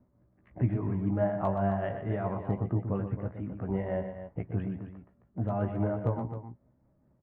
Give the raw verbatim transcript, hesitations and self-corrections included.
Takže uvidíme, ale já vlastně jako tou kvalifikací úplně, jak to říct, záleží mi na tom,